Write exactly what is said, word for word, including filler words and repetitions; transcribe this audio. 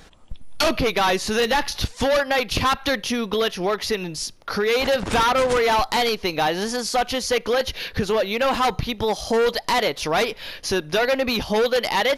Okay guys, so the next Fortnite Chapter two glitch works in creative battle royale anything, guys. This is such a sick glitch because what you know how people hold edits, right? So they're going to be holding edits.